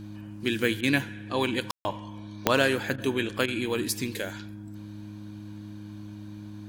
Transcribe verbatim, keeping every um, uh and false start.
بالبينة أو الإقرار، ولا يحد بالقيء والاستنكاح.